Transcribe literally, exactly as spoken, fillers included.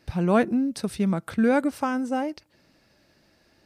paar Leuten zur Firma Klöhr gefahren seid.